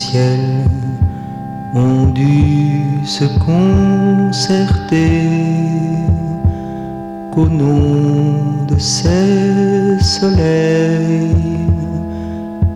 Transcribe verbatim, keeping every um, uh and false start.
ciel ont dû se concerter qu'au nom de ces soleils